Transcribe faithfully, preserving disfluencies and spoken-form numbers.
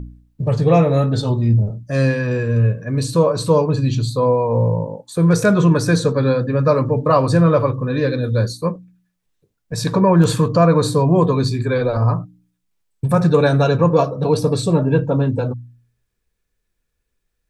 in particolare l'Arabia Saudita. E, e mi sto, e sto, come si dice, sto, sto investendo su me stesso per diventare un po' bravo sia nella falconeria che nel resto. E siccome voglio sfruttare questo vuoto che si creerà, infatti dovrei andare proprio a- da questa persona direttamente a